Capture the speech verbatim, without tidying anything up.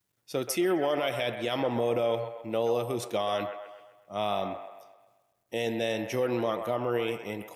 So tier one, I had Yamamoto, Nola, who's gone, um, and then Jordan Montgomery and